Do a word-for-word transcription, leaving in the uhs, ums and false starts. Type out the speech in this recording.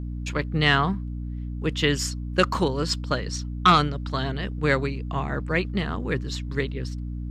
Schwecknell, which is the coolest place on the planet where we are right now, where this radio